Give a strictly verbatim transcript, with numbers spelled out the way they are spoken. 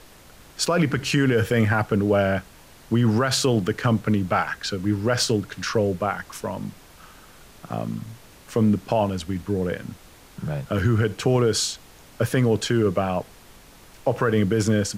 slightly peculiar thing happened where we wrestled the company back. So we wrestled control back from um, from the partners we brought in, right. uh, who had taught us a thing or two about operating a business,